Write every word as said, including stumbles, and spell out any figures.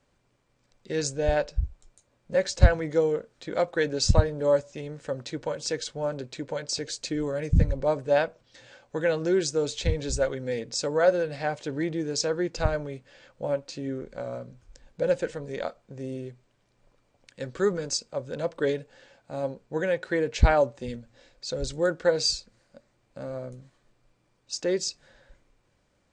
is that next time we go to upgrade the sliding door theme from two point six one to two point six two or anything above that, we're going to lose those changes that we made. So rather than have to redo this every time we want to um, benefit from the, uh, the improvements of an upgrade, um, we're going to create a child theme. So as WordPress um, states,